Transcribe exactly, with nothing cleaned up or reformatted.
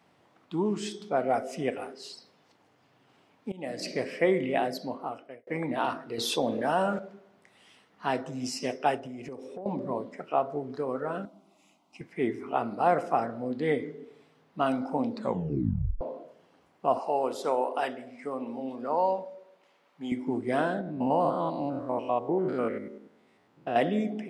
دوست و رفیق است. این است که خیلی از محققین اهل سنت حدیث قدیر خم را که قبول دارن که پیغمبر فرموده من کنت و هذا علی مولا، میگویند ما آن را قبول داریم، ولی